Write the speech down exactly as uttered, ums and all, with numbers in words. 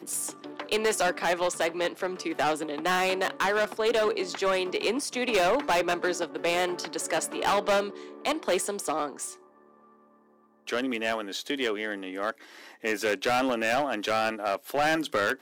In this archival segment from two thousand nine, Ira Flatow is joined in studio by members of the band to discuss the album and play some songs. Joining me now in the studio here in New York is uh, John Linnell and John uh, Flansburgh.